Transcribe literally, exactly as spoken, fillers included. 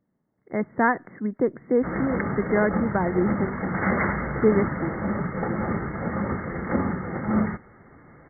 As such, we take safety and security violations seriously.